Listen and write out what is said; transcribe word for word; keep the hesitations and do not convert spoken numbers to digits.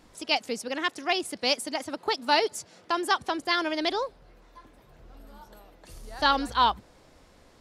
to get through. So we're going to have to race a bit. So let's have a quick vote. Thumbs up, thumbs down, or in the middle? Thumbs up.